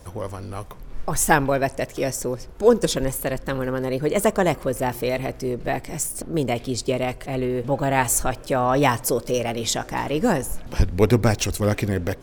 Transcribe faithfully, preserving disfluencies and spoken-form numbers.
hol vannak. A számból vetted ki a szót. Pontosan ezt szerettem volna mondani, hogy ezek a leghozzáférhetőbbek. Ezt minden kisgyerek előbogarázhatja a játszótéren is akár, igaz? Hát Bodo bácsot valakinek be